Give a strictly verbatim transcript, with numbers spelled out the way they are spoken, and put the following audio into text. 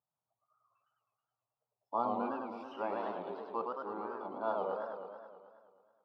One movie strain is put through another.